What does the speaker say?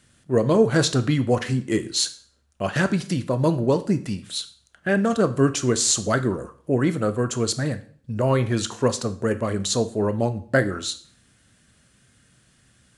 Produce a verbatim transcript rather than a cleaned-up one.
Rameau has to be what he is, a happy thief among wealthy thieves, and not a virtuous swaggerer or even a virtuous man, gnawing his crust of bread by himself or among beggars.